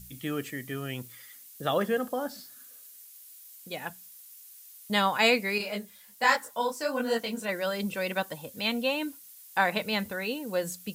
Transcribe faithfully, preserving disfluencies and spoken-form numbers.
you do what you're doing has always been a plus. Yeah. No, I agree. And that's also one of the things that I really enjoyed about the Hitman game, or Hitman three, was because